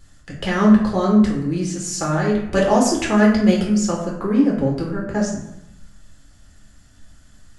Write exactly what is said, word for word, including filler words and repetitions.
The Count clung to Louise's side, but also tried to make himself agreeable to her cousin.